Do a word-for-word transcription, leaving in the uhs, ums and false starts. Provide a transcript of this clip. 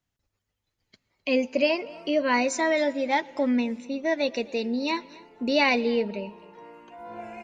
El tren iba a esa velocidad convencido de que tenía vía libre.